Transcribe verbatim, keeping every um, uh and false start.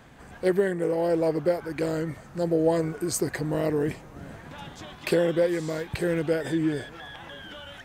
Everything that I love about the game, number one is the camaraderie. Caring about your mate, caring about who you